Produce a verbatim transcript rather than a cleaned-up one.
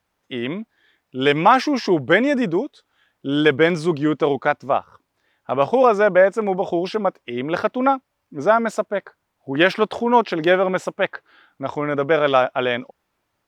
אם למשהו שהוא בין ידידות לבין זוגיות ארוכת טווח. הבחור הזה בעצם הוא בחור שמתאים לחתונה, וזה המספק. הוא יש לו תכונות של גבר מספק, אנחנו נדבר עליהן.